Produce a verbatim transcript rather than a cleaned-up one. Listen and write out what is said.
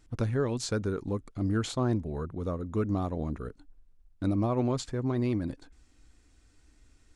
But the Herald said that it looked a mere signboard without a good motto under it, and the motto must have my name in it.